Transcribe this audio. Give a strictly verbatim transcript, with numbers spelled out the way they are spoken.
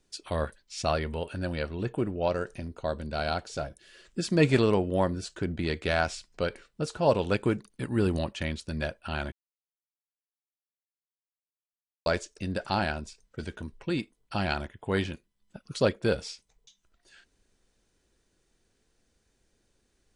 are soluble. And then we have liquid water and carbon dioxide. This may get a little warm. This could be a gas, but let's call it a liquid. It really won't change the net ionic lights into ions for the complete ionic equation. That looks like this.